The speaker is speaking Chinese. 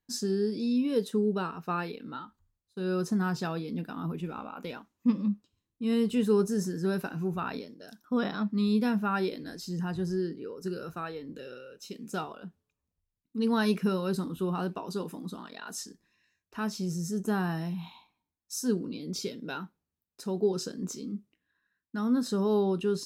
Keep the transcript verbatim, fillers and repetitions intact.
十一月初吧发炎嘛，所以我趁他消炎就赶快回去把它拔掉。嗯，因为据说智齿是会反复发炎的。会啊，你一旦发炎了，其实它就是有这个发炎的前兆了。另外一颗为什么说它是饱受风霜的牙齿，它其实是在四五年前吧抽过神经，然后那时候就是